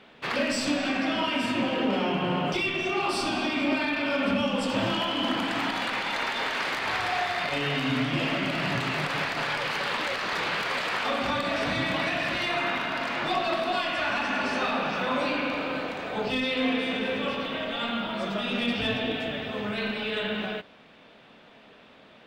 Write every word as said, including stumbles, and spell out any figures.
Listen, you guys all well. Give Ross a big round of applause, come on! Hey, yeah. Okay, let's hear, let's hear what the fighter has to say, shall we? Okay, the first thing I've done was my name is Ben, over right here.